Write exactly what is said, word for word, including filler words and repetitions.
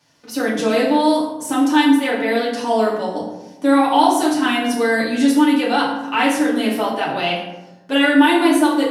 are enjoyable. Sometimes they are barely tolerable. There are also times where you just want to give up. I certainly have felt that way. But I remind myself that